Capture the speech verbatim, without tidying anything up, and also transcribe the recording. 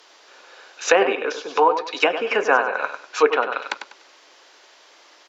Thaddeus bought Yakikazana for Tana.